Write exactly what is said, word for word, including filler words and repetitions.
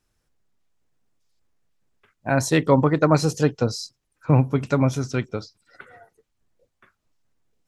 Ah, sí, con un poquito más estrictos. Con un poquito más estrictos.